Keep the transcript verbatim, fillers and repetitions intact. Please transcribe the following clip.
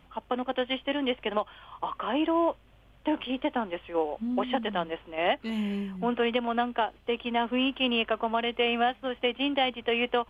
葉っぱの形してるんですけども、赤色って聞いてたんですよ。おっしゃってたんですね、えー、本当にでもなんか素敵な雰囲気に囲まれています。そして深大寺というと